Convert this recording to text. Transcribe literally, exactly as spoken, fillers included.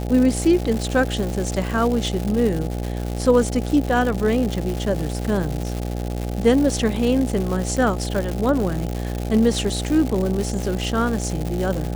We received instructions as to how we should move so as to keep out of range of each other's guns. Then Mister Haynes and myself started one way, and Mister Struble and Missus O'Shaughnessy the other.